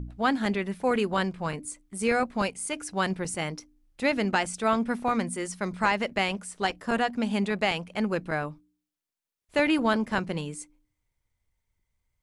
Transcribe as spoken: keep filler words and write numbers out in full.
one hundred forty-one points, zero point six one percent, driven by strong performances from private banks like Kotak Mahindra Bank and Wipro. thirty-one companies,